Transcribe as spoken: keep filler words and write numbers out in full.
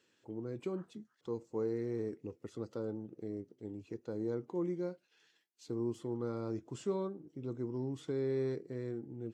comuna de Chonchi. Esto fue, las personas estaban en, en ingesta de bebida alcohólica, se produce una discusión y lo que produce en el